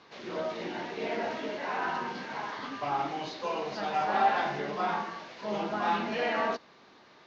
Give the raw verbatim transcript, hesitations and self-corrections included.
Vamos todos a alabar a Jehová con panderos.